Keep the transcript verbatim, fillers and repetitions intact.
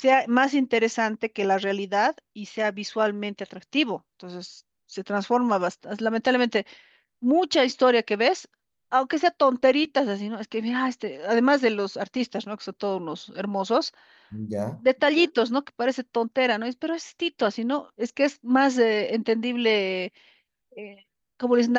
sea más interesante que la realidad y sea visualmente atractivo. Entonces, se transforma bastante. Lamentablemente, mucha historia que ves, aunque sea tonteritas así, ¿no? Es que, mira, este, además de los artistas, ¿no? Que son todos unos hermosos, Ya. detallitos, ¿no? Que parece tontera, ¿no? Es- Pero es Tito, así, ¿no? Es que es más eh, entendible, eh, como les